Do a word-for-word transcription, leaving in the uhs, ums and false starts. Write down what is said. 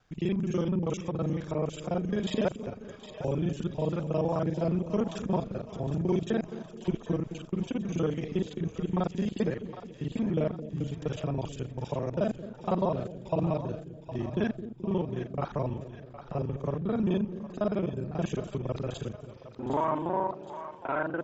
Keyin bu joyni boshqa odamga qaror chiqarib berishyapti. Oliy sud hozir da'vo arizalarini ko'rib chiqmoqda. Qonun bo'yicha sud ko'rib chiquvchi bu joyga hech kim kirmasligi kerak. Lekin ular buzib tashlamoqchi. Buxoroda adolat qolmadi, deydi Ulug'bek Bahromov. Tadbirkor bilan men Sadriddin Ashur suhbatlashdim. Muammo